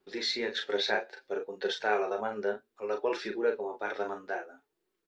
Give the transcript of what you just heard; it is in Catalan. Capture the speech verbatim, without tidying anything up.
judici expressat per contestar a la demanda en la qual figura com a part demandada.